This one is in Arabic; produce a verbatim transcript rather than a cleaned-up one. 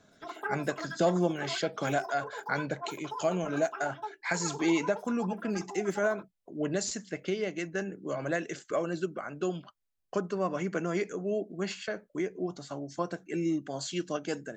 عندك ذرة من الشك ولا لأ، عندك إيقان ولا لأ، حاسس بإيه، ده كله ممكن يتقبل فعلا. والناس الذكية جدا وعملاء الاف بي او والناس دول عندهم قدرة رهيبة ان هو يقروا وشك ويقروا تصرفاتك البسيطة جدا.